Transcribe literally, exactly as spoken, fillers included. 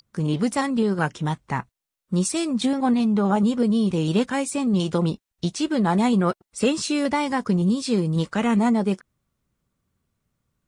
区に部残留が決まった。にせんじゅうごねん度はに部にいで入れ替え戦に挑み、いち部なないの専修大学ににじゅうにからななで